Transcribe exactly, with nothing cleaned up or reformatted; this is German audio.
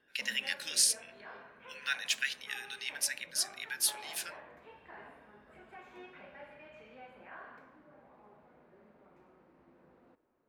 geringe Kosten, um dann entsprechend ihre Unternehmensergebnisse in E B I T zu liefern.